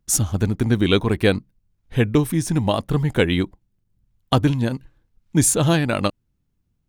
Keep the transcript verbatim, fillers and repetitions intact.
സാധനത്തിന്റെ വില കുറയ്ക്കാൻ ഹെഡ് ഓഫീസിന് മാത്രമേ കഴിയൂ, അതിൽ ഞാൻ നിസ്സഹായനാണ്.